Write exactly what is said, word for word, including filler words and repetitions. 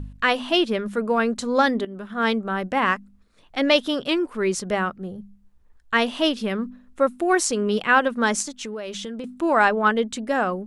I hate him for going to London behind my back and making inquiries about me. I hate him for forcing me out of my situation before I wanted to go.